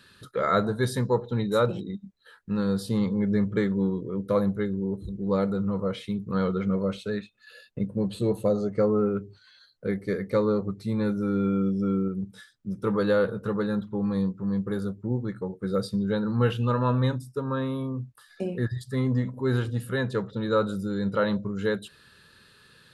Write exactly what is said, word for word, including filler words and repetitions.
Há de haver sempre oportunidades Sim. e, na- assim, de emprego, o tal emprego regular das nove às cinco, não é? Ou das nove às seis, em que uma pessoa faz aquela, aque- aquela rotina de, de, de trabalhar, trabalhando para uma, para uma empresa pública ou coisa assim do género, mas normalmente também Sim. existem di- coisas diferentes, oportunidades de entrar em projetos